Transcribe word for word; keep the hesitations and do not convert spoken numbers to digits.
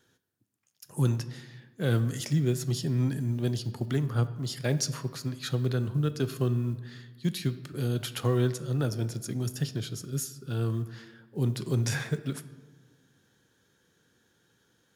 Und, ähm, ich liebe es, mich in in wenn ich 'n Problem habe, mich reinzufuchsen. Ich schaue mir dann Hunderte von YouTube, äh, Tutorials an, also wenn's jetzt irgendwas Technisches ist, ähm, und und